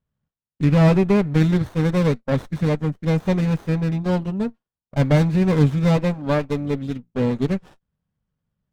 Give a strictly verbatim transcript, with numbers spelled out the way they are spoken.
İrade de belli bir seviyede evet başka şeylerden etkilensen de yine senin elinde olduğundan yani bence yine özgür iraden var denilebilir bana göre.